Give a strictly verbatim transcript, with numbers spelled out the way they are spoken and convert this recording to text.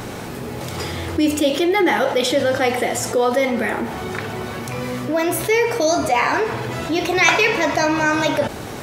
We've taken them out. They should look like this, golden brown. Once they're cooled down, you can either put them on like a